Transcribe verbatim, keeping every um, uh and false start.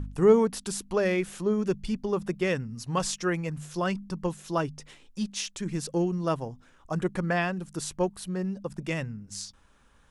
Through its display flew the people of the Gens, mustering in flight above flight, each to his own level, under command of the spokesman of the Gens.